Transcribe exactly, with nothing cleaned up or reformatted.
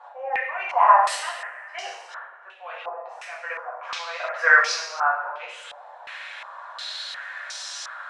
They are going to have Saturn, too. The boy who discovered it when Troy observed some loud voice.